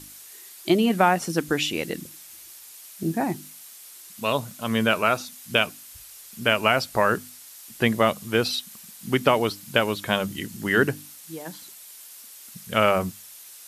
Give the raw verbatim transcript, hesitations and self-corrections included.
Any advice is appreciated. Okay. Well, I mean, that last that that last part, think about this. We thought was that was kind of weird. Yes. Uh,